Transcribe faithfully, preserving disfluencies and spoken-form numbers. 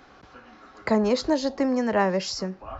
конечно же ты мне нравишься